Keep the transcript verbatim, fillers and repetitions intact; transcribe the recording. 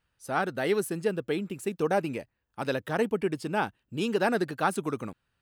Sir, தயவு செஞ்சு அந்த பெயிண்டிங்ஸை தொடாதீங்க. அதுல கறை பட்டுடுச்சுன்னா நீங்க தான் அதுக்கு காசு கொடுக்கணும்.